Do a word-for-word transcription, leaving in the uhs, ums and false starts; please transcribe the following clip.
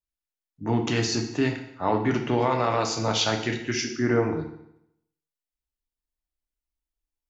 Бул кесипти ал бир тууган агасына шакирт түшүп үйрөнгөн.